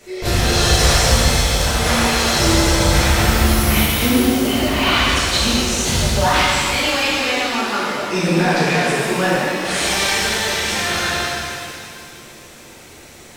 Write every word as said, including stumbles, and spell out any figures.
Even magic has its limit.